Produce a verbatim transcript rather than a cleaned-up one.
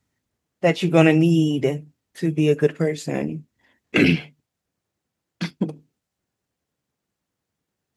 that you're going to need to be a good person.